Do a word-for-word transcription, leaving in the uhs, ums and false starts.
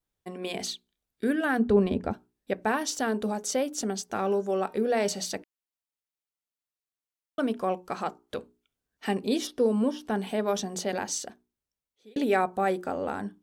mies, yllään tunika ja päässään tuhatseitsemänsataaluvulla yleisessä kolmikolkkahattu. Hän istuu mustan hevosen selässä, hiljaa paikallaan,